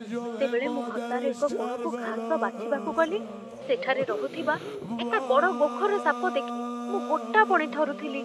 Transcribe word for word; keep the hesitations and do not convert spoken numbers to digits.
ଯେତେବେଳେ ମୁଁ ଘତାରେ ଏକ ବଣକୁ ଘାସ ବାଛିବାକୁ ଗଲି, ସେଠାରେ ରହୁଥିବା ଏକ ବଡ଼ ଗୋଖର ସାପ ଦେଖି ମୁଁ ଗୋଟା ପଣି ଥରୁଥିଲି।